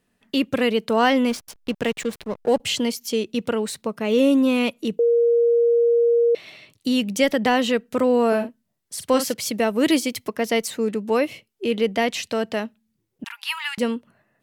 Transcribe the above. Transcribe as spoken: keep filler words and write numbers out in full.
И про ритуальность, и про чувство общности, и про успокоение, и, и где-то даже про способ себя выразить, показать свою любовь или дать что-то другим людям,